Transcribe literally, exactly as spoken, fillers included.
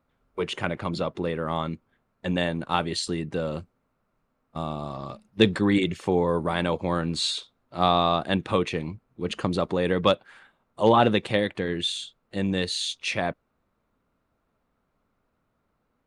which kind of comes up later on. And then obviously the uh, the greed for rhino horns uh, and poaching, which comes up later. But a lot of the characters in this chapter